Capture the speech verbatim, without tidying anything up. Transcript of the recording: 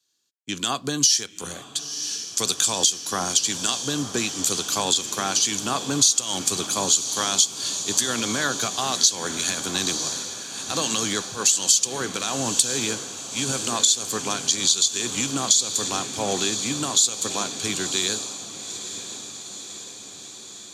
You've not been shipwrecked for the cause of Christ. You've not been beaten for the cause of Christ. You've not been stoned for the cause of Christ. If you're in America, odds are you haven't anyway. I don't know your personal story, but I want to tell you, you have not suffered like Jesus did. You've not suffered like Paul did. You've not suffered like Peter did.